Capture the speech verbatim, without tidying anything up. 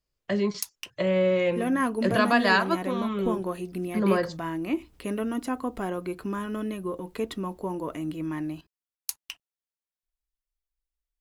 A gente, eh, Lona eu gumbo trabalhava nyare com mokwongo higni numa adek bang'e kendo nochako paro gik ma nonego oket mokwongo e ngimane.